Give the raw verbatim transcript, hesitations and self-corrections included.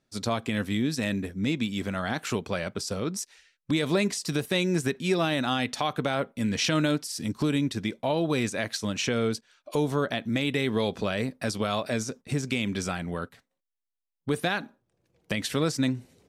Talk interviews, and maybe even our actual play episodes. We have links to the things that Eli and I talk about in the show notes, including to the always excellent shows over at Mayday Roleplay, as well as his game design work. With that, thanks for listening.